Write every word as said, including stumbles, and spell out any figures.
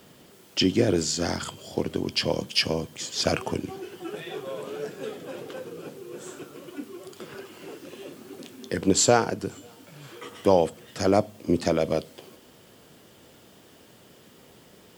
جگر زخم خورده و چاک چاک سر کنیم. ابن سعد داوطلب می طلبد